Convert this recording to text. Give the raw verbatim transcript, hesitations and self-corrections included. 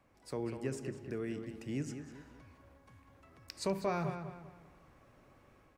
So we'll just keep it the way it is so far.